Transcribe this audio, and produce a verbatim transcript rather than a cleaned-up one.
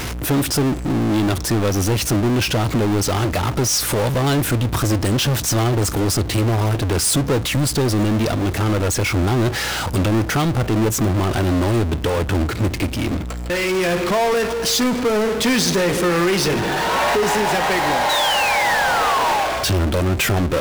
fünfzehn, je nach Zielweise sechzehn Bundesstaaten der U S A gab es Vorwahlen für die Präsidentschaftswahl. Das große Thema heute, der Super Tuesday, so nennen die Amerikaner das ja schon lange. Und Donald Trump hat dem jetzt nochmal eine neue Bedeutung mitgegeben. They uh, call it Super Tuesday for a reason. This is a big one. Donald Trump